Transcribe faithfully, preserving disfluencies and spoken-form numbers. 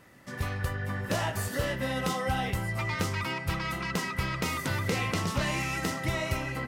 That's living all right.